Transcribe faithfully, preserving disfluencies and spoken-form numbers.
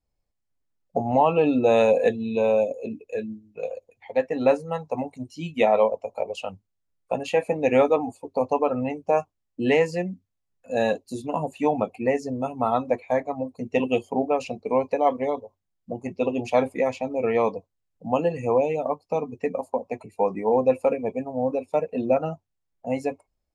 امال ال ال ال ال الحاجات اللازمه انت ممكن تيجي على وقتك علشان. فانا شايف ان الرياضه المفروض تعتبر ان انت لازم آه، تزنقها في يومك. لازم مهما عندك حاجه ممكن تلغي خروجه عشان تروح تلعب رياضه، ممكن تلغي مش عارف ايه عشان الرياضه. امال الهوايه اكتر بتبقى في وقتك الفاضي، وهو ده الفرق ما بينهم، وهو ده الفرق اللي انا عايزك